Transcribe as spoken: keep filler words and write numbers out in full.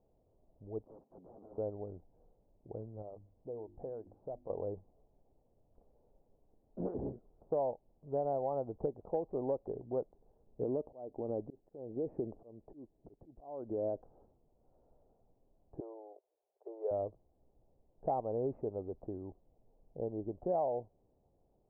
which then when when uh, they were paired separately. So then I wanted to take a closer look at what it looked like when I just transitioned from two the two power jacks to the uh, combination of the two, and you can tell